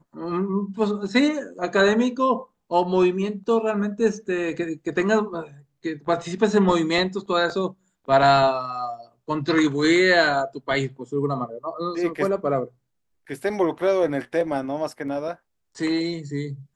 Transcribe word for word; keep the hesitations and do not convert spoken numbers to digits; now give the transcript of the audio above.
Mm, Pues sí, académico o movimiento realmente este, que, que tengas, que participes en movimientos, todo eso, para contribuir a tu país, pues de alguna manera, ¿no? No, Sí, Esa que, fue la palabra. que esté involucrado en el tema, ¿no? Más que nada. Sí, sí.